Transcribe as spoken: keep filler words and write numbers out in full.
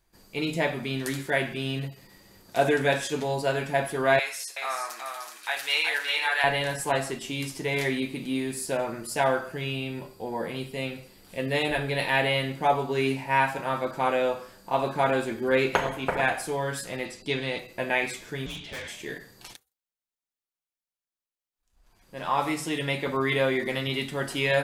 any type of bean, refried bean, other vegetables, other types of rice. Um, um, I may or may not add in a slice of cheese today, or you could use some sour cream or anything. And then I'm going to add in probably half an avocado. Avocado is a great healthy fat source, and it's giving it a nice creamy texture. Then obviously to make a burrito, you're going to need a tortilla.